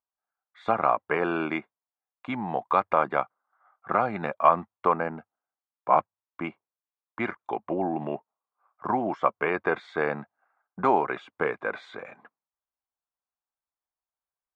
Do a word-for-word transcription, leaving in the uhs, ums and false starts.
Sara Pelli, Kimmo Kataja, Raine Anttonen, Pappi, Pirkko Pulmu, Ruusa Petersen, Doris Petersen.